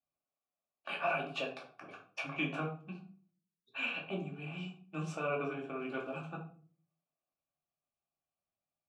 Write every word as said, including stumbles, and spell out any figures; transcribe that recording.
Allora dice, capito? Anyway, non sarà la cosa che mi sono ricordato.